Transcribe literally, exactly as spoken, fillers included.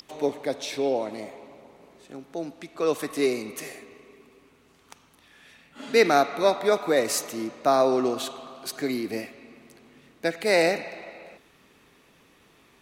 Porcaccione, sei un po' un piccolo fetente. Beh, ma proprio a questi Paolo scrive, perché